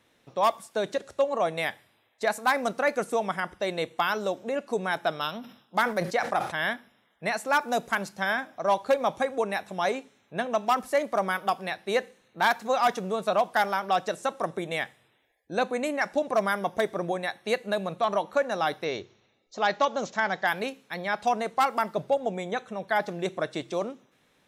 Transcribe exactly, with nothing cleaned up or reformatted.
top từ chất tung rồi nèจะแสดงมนตรีกระทรวงมหาดไทยในป่าโลกดิลคูมาตะมังบ้านบรรเจปรับหาเนสลาบเนพันธะเราเคยมาพิบูลเนทำไมนั่งดำบอลเส้นประมาณดับเนตีดได้เพื่อเอาจำนวนสรุปการล้างดอจัดซับประปีเนเลือปีนี้เนพุ่งประมาณมาพิประมูลเนตีดในเหมือนตอนเราเคยในลายเตะสลายต้นหนึ่งสถานการณ์นี้อัญญาทนในป่าบ้านกระปุกมันมียักษ์นองการจำเรียบประจิจุน